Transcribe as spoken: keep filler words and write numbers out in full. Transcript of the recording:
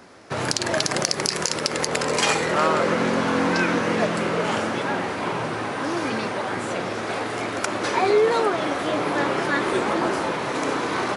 È lui che fa